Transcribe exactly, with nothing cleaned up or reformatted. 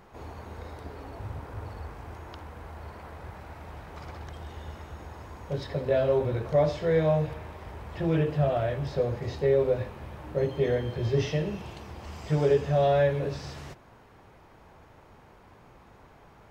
Let's come down over the cross rail, two at a time. So if you stay over right there in position, two at a time.